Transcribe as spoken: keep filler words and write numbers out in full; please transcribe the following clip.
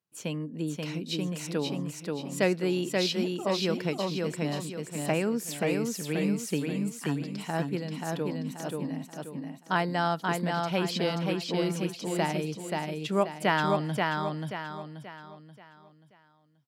The coaching storm. So the so the of your coaching of your business sails through serene seas and turbulent storms. I love this meditation. Which always used to say, say, drop down, drop down, down, down.